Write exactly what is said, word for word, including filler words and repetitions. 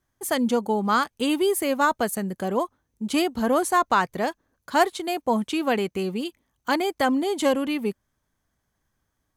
સંજોગોમાં એવી સેવા પસંદ કરો જે ભરોસાપાત્ર, ખર્ચને પહોંચી વળે તેવી અને તમને જરૂરી વિકલ્પો